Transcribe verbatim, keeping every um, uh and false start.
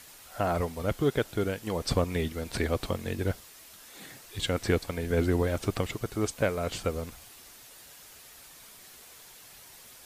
háromban Apple kettőre, nyolcvannégyben cé hatvannégyre. És a cé hatvannégy verzióban játszottam sokat, ez a Stellar hét.